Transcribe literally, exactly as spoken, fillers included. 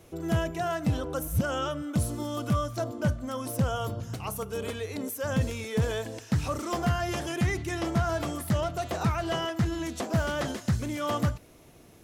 كان القسام بصموده ثبتنا وسام عصدر الإنسانية، حر ما يغريك المال وصوتك أعلى من الجبال من يومك